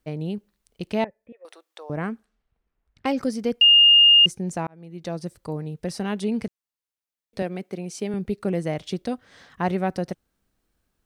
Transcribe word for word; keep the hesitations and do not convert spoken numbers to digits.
e che è attivo tuttora, è il cosiddetto Resistance Army di Joseph Kony, personaggio incredibile per mettere insieme un piccolo esercito arrivato a tre